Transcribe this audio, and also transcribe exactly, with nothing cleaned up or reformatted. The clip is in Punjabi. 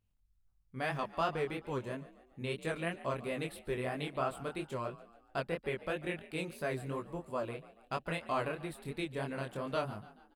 ਮੈਂ ਹੱਪਾ ਬੇਬੀ ਭੋਜਨ, ਨੇਚਰਲੈਂਡ ਆਰਗੈਨਿਕਸ ਬਿਰਯਾਨੀ ਬਾਸਮਤੀ ਚੌਲ ਅਤੇ ਪੇਪਰਗ੍ਰਿਡ ਕਿੰਗ ਸਾਈਜ਼ ਨੋਟਬੁੱਕ ਵਾਲੇ ਆਪਣੇ ਆਰਡਰ ਦੀ ਸਥਿਤੀ ਜਾਣਨਾ ਚਾਹੁੰਦਾ ਹਾਂ।